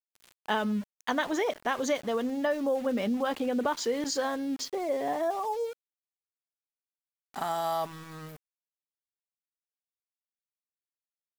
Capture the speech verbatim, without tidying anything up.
Um, and that was it. That was it. There were no more women working on the buses until... Um...